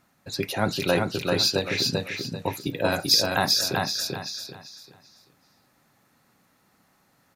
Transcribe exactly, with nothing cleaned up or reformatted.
to calculate the position of the Earth's axis.